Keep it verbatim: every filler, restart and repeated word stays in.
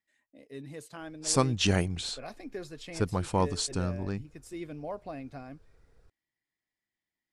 in his time in the Son league. James, but I think there's the chance said my father could, sternly. Uh, he could see even more playing time.